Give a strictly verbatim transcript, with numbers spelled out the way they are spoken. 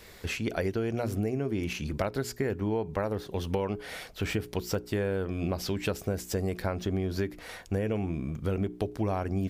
A je to jedna z nejnovějších. Bratrské duo Brothers Osborne, což je v podstatě na současné scéně country music nejenom velmi populární